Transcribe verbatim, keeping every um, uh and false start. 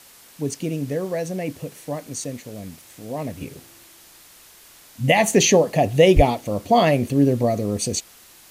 was getting their resume put front and central in front of you. That's the shortcut they got for applying through their brother or sister.